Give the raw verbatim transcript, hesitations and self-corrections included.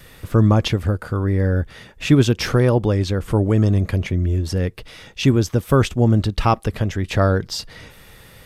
For much of her career, she was a trailblazer for women in country music. She was the first woman to top the country charts.